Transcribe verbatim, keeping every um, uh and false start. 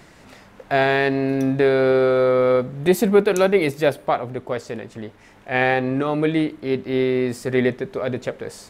And uh, distributed loading is just part of the question actually, and normally it is related to other chapters.